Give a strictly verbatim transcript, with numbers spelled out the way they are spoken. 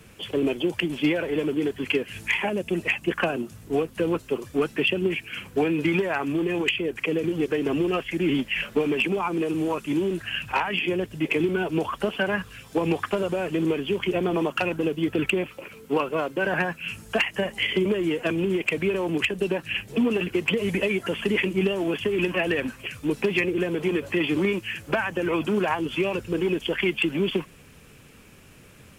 المرزوقي زيارة إلى مدينة الكاف. حالة الاحتقان والتوتر والتشنج واندلاع مناوشات كلامية بين مناصريه ومجموعة من المواطنين عجلت بكلمة مختصرة ومقتضبة للمرزوقي أمام مقر بلدية الكاف، وغادرها تحت حماية أمنية كبيرة ومشددة دون الإدلاء بأي تصريح إلى وسائل الإعلام، متجها إلى مدينة تاجروين بعد العدول عن زيارة مدينة سخيت سيد يوسف